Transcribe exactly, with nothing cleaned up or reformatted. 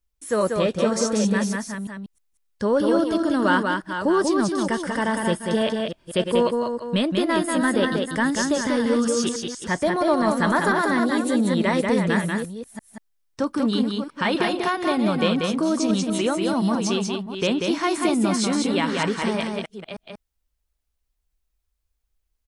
スを提供しています。東洋テクノは工事の企画から設計、施工、メンテナンスまで一貫して対応し、建物の様々なニーズに依頼ています。特に配電関連の電気工事に強みを持ち、電気配線の修理や張り替え、